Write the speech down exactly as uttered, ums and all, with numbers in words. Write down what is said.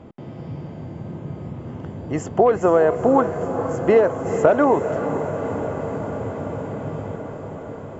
Используя пульт, Сбер салют.